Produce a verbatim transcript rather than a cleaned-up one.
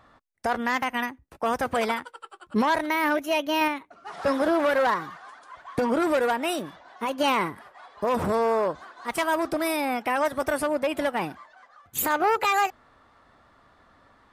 तोर नाटा काना कह तो पहला। मोर ना हूँ आज्ञा टुंगरू बरुआ। टुंगरू बरुआ नहीं आज्ञा। ओहो अच्छा बाबू तुम्हें कागज पत्र सब देइथिलो काहे? सबू कागज